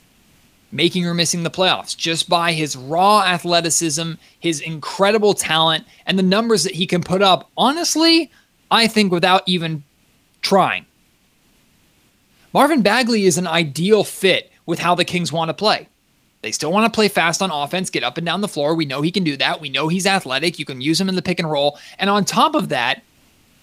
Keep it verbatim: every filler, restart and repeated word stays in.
making or missing the playoffs just by his raw athleticism, his incredible talent, and the numbers that he can put up, honestly, I think without even trying. Marvin Bagley is an ideal fit with how the Kings want to play. They still want to play fast on offense, get up and down the floor. We know he can do that. We know he's athletic. You can use him in the pick and roll. And on top of that,